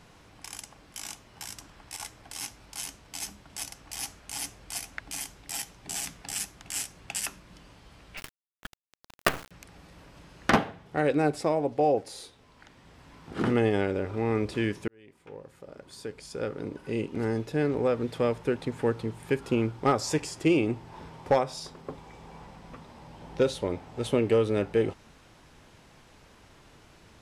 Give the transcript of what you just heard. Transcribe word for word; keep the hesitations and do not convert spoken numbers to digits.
Alright, and that's all the bolts. How many are there? one, two, three, four, five, six, seven, eight, nine, ten, eleven, twelve, thirteen, fourteen, fifteen. Wow, sixteen. Plus this one. This one goes in that big